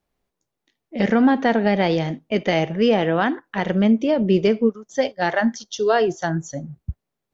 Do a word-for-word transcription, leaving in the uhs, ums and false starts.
Erromatar garaian eta Erdi Aroan Armentia bidegurutze garrantzitsua izan zen.